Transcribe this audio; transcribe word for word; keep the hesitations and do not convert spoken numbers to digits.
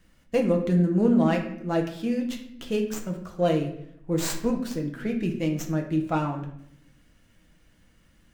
They looked in the moonlight like huge cakes of clay where spooks and creepy things might be found.